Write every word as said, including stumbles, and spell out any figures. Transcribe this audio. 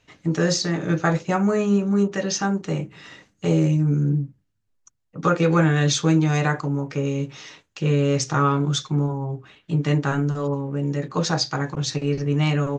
Entonces, eh, me parecía muy, muy interesante. em, Porque bueno, en el sueño era como que, que estábamos como intentando vender cosas para conseguir dinero